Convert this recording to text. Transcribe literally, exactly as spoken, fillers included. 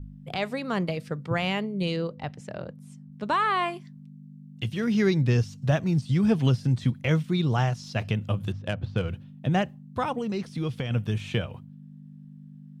every Monday for brand new episodes. Bye-bye. If you're hearing this, that means you have listened to every last second of this episode, and that probably makes you a fan of this show.